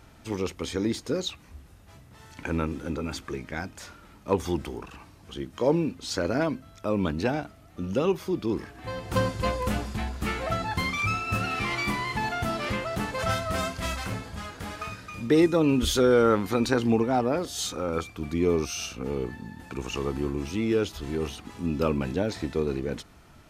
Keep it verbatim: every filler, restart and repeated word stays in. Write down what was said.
Els especialistes ens han explicat el futur, o sigui, com serà el menjar del futur. Bé, doncs, Francesc Morgades, estudiós, professor de biologia, estudiós del menjar, escriptor de diversos